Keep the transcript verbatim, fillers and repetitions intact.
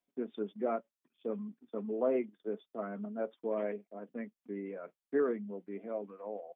this has got some some legs this time, and that's why I think the uh, hearing will be held at all.